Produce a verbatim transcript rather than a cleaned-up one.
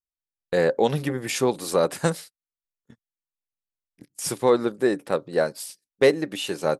Ee, onun gibi bir şey oldu zaten. Spoiler değil tabii yani s belli bir şey zaten.